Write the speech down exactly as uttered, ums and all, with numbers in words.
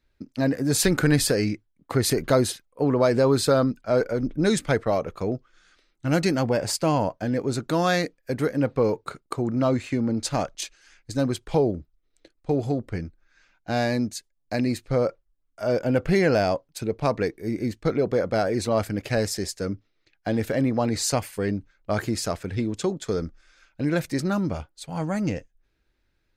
and the synchronicity, Chris, it goes all the way. There was um, a, a newspaper article, and I didn't know where to start. And it was a guy had written a book called No Human Touch. His name was Paul, Paul Halpin. And and he's put a, an appeal out to the public. He's put a little bit about his life in the care system. And if anyone is suffering like he suffered, he will talk to them. And he left his number. So I rang it.